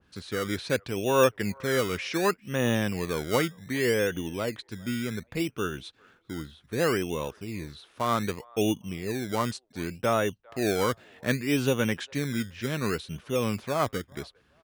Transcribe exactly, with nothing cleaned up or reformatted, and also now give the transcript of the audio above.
Cecilia set to work and trailed a short man with a white beard who likes to be in the papers, who is very wealthy, is fond of oatmeal, wants to die poor, and is of an extremely generous and philanthropic disposition.